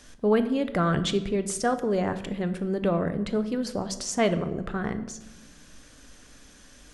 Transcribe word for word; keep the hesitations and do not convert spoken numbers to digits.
But when he had gone, she peered stealthily after him from the door until he was lost to sight among the pines.